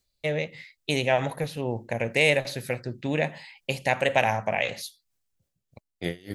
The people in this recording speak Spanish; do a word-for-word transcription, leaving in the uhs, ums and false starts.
nieve y digamos que su carretera, su infraestructura está preparada para eso. Ok,